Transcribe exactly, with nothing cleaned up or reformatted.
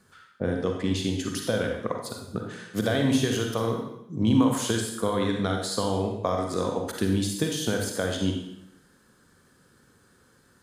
do pięćdziesiąt cztery procent. Wydaje mi się, że to mimo wszystko jednak są bardzo optymistyczne wskaźniki.